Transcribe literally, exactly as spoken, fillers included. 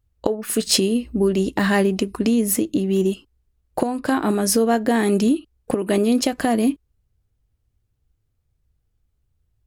obufuki buri ahari degrees ibiri konka amazooba agandi kuruga nyenkya kare